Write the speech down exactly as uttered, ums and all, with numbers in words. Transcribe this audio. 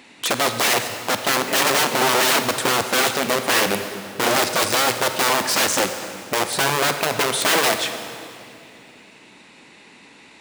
To this day, booking everyone in the night between Thursday and Friday, and his disease became excessive, and soon left him so much